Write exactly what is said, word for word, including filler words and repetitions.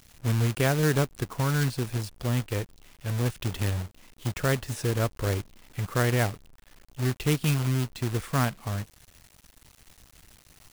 When we gathered up the corners of his blanket and lifted him, he tried to sit upright and cried out, "You're taking me to the front, aren't